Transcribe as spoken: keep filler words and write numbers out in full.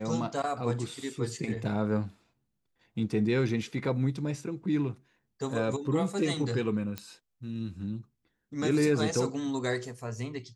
É uma, Plantar, algo pode crer, pode crer. sustentável, entendeu? A gente fica muito mais tranquilo, Então v- é, vamos por para uma um tempo fazenda. pelo menos. Uhum. Mas você Beleza, conhece então algum lugar que é fazenda que